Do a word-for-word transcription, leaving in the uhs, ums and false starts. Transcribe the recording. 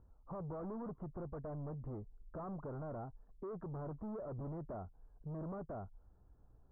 हा बॉलिवूड चित्रपटांमध्ये काम करणारा एक भारतीय अभिनेता, निर्माता